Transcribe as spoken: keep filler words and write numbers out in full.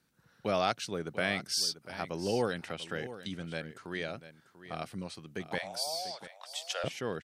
Well, actually, the well, banks, actually, the banks have a lower interest rate, a lower even, interest than rate Korea, even than Korea, uh, for most of the big banks. Oh, big banks. Sure.